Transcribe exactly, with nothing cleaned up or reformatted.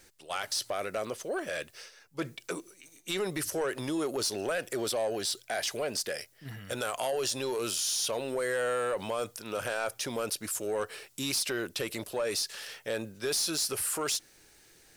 black spotted on the forehead. But even before it knew it was Lent, it was always Ash Wednesday. Mm-hmm. And I always knew it was somewhere a month and a half, two months before Easter taking place. And this is the first